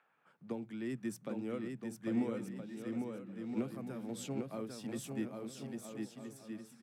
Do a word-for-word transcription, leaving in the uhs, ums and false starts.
d'anglais, d'espagnol, des mots, des mots, des mots. Notre intervention a aussi décidé